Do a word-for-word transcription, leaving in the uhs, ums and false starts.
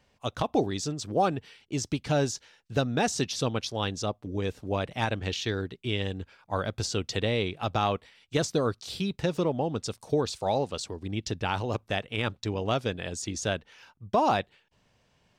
a couple reasons. One is because the message so much lines up with what Adam has shared in our episode today about, yes, there are key pivotal moments, of course, for all of us where we need to dial up that amp to eleven, as he said, but